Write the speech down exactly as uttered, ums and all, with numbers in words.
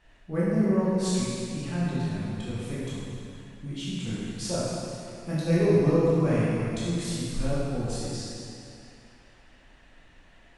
When they were on the street, he handed her into a phaeton, which he drove himself, and they were whirled away by two superb horses.